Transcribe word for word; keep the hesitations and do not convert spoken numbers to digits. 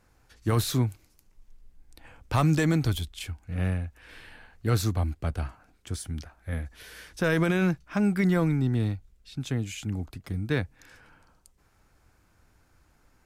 여수. 밤 되면 더 좋죠. 예. 여수 밤바다 좋습니다. 예. 자, 이번에는 한근영 님의 신청해 주신 곡 듣겠는데